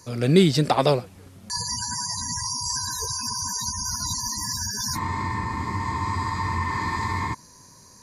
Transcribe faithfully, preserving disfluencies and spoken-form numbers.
呃，能力已经达到了。